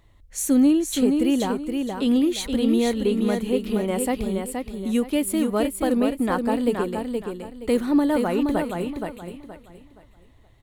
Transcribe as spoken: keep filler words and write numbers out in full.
Sunil छेत्रीला English premier लीगमध्ये खेळण्यासाठी यूकेचे work permit नाकारले गेले तेव्हा मला वाईट वाटले.